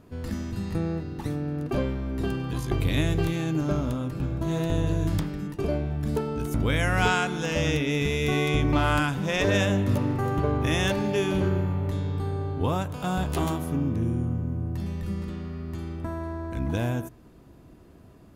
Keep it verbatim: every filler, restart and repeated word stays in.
There's a canyon up ahead, that's where I lay my head and do what I often do, and that's